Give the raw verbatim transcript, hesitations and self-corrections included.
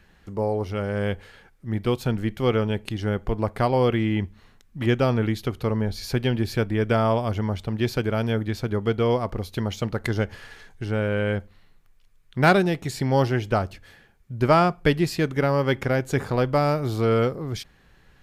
bol, že mi docent vytvoril nejaký, že podľa kalórií jedálny lístok, v ktorom je asi sedemdesiat jedál a že máš tam desať raňajok, desať obedov a proste máš tam také, že, že na raňajky si môžeš dať dva päťdesiatgramové krajce chleba s